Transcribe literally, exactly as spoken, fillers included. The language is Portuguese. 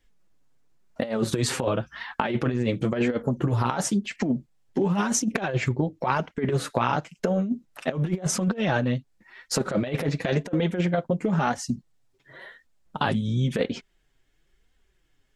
É, os dois fora. Aí, por exemplo, vai jogar contra o Racing, tipo, o Racing, cara, jogou quatro, perdeu os quatro, então é obrigação ganhar, né? Só que o América de Cali também vai jogar contra o Racing. Aí, velho.